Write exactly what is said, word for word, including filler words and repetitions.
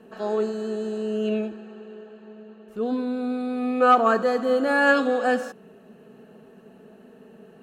القويم ثم رددناه أسفل